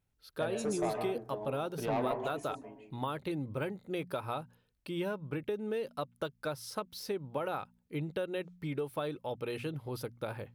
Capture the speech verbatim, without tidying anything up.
Sky news के अपराध संवाददाता मार्टिन ब्रंट ने कहा कि यह ब्रिटेन में अब तक का सबसे बड़ा इंटरनेट पीडोफ़ाइल ऑपरेशन हो सकता है।